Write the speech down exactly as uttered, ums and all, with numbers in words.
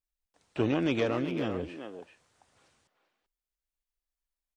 دنیا نگرانی نداشت.